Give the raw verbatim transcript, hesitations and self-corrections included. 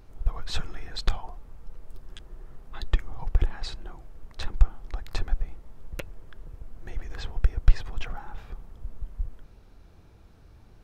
though it certainly is tall. I do hope it has no temper like Timothy. Maybe this will be a peaceful giraffe.